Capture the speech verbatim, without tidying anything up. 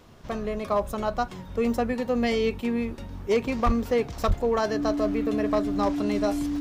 लेने का ऑप्शन आता तो इन सभी की तो मैं एक ही एक ही बम से सबको उड़ा देता, तो अभी तो मेरे पास उतना ऑप्शन नहीं था।